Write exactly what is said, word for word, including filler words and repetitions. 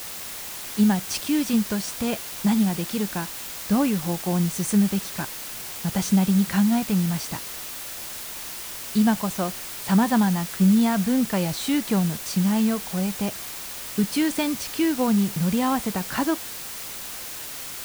今地球人として何ができるか、どういう方向に進むべきか、私なりに考えてみました。今こそさまざまな国や文化や宗教の違いを超えて、宇宙船地球号に乗り合わせた家族